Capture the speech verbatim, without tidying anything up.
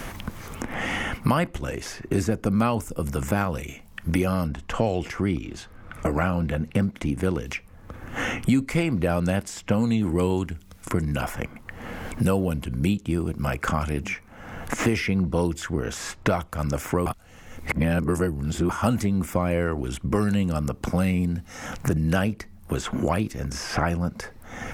My place is at the mouth of the valley, beyond tall trees, around an empty village. You came down that stony road for nothing. No one to meet you at my cottage. Fishing boats were stuck on the frozen. Hunting fire was burning on the plain. The night was white and silent.